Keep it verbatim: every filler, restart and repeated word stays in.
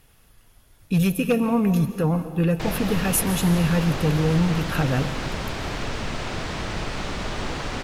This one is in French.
Il est également militant de la Confédération générale italienne du travail.